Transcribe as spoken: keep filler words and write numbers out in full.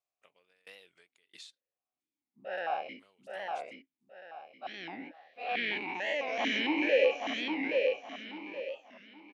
algo de, de Case. Me gusta mucho.